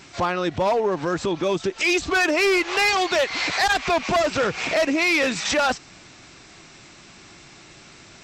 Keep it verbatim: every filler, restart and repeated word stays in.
Finally, ball reversal goes to Eastman. He nailed it at the buzzer, and he is just